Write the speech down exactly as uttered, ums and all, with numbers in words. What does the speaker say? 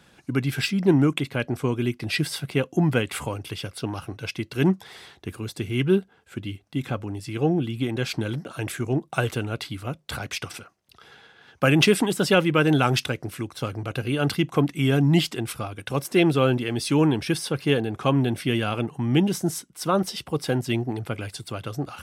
über die verschiedenen Möglichkeiten vorgelegt, den Schiffsverkehr umweltfreundlicher zu machen. Da steht drin, der größte Hebel für die Dekarbonisierung liege in der schnellen Einführung alternativer Treibstoffe. Bei den Schiffen ist das ja wie bei den Langstreckenflugzeugen. Batterieantrieb kommt eher nicht in Frage. Trotzdem sollen die Emissionen im Schiffsverkehr in den kommenden vier Jahren um mindestens zwanzig Prozent sinken im Vergleich zu zweitausendacht.